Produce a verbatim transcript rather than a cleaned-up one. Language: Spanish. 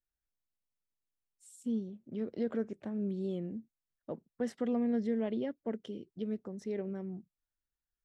Sí, yo, yo creo que también, o pues por lo menos yo lo haría porque yo me considero una